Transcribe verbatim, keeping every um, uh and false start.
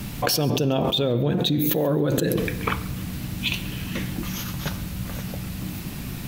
something up, so I went too far with it.